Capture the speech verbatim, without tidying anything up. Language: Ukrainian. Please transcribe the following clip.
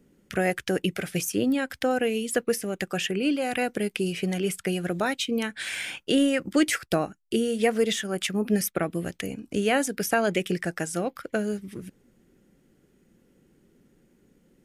проєкту і професійні актори, і записувала також і Лілія Ребрик, і фіналістка Євробачення, і будь-хто. І я вирішила, чому б не спробувати. І я записала декілька казок,